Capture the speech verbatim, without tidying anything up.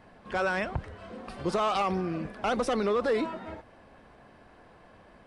Cada año. Basta um ano basta minuto tayo.